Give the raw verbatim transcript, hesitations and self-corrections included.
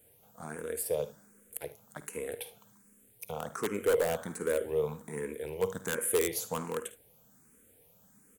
Uh, and I said, I, I can't. Uh, I couldn't go back into that room and, and look at that face one more time.